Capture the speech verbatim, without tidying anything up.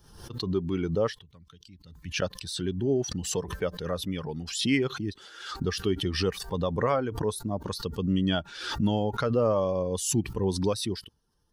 методы были, да, что там какие-то отпечатки следов, ну, сорок пятый размер, он у всех есть, да что этих жертв подобрали просто-напросто под меня. Но когда суд провозгласил, что